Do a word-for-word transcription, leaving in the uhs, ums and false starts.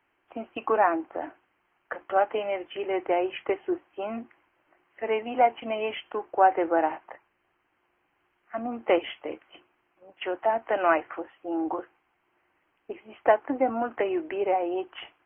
Țin siguranță că toate energiile de aici te susțin să revii la cine ești tu cu adevărat. Amintește-ți, niciodată nu ai fost singur. Există atât de multă iubire aici,